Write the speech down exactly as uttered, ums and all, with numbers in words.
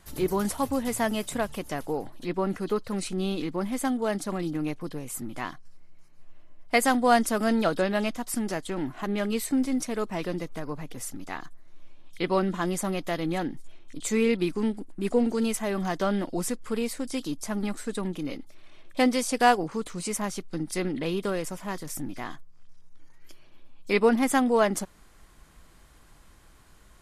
일본 서부 해상에 추락했다고 일본 교도통신이 일본 해상보안청을 인용해 보도했습니다. 해상보안청은 여덟 명의 탑승자 중 한 명이 숨진 채로 발견됐다고 밝혔습니다. 일본 방위성에 따르면 주일 미군, 미공군이 사용하던 오스프리 수직 이착륙 수종기는 현지 시각 오후 두 시 사십 분쯤 레이더에서 사라졌습니다. 일본 해상보안청